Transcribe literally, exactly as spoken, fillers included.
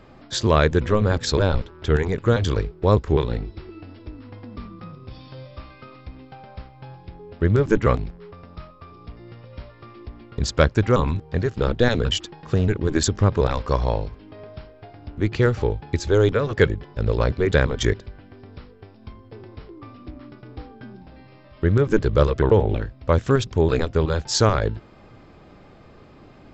Slide the drum axle out, turning it gradually while pulling. Remove the drum. Inspect the drum, and if not damaged, clean it with isopropyl alcohol. Be careful, it's very delicate and the light may damage it. Remove the developer roller by first pulling out the left side.